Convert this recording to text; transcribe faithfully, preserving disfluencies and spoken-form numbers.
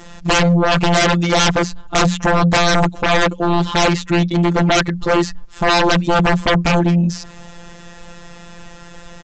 Then, walking out of the office, I strolled down the quiet old high street into the marketplace, full of evil forebodings.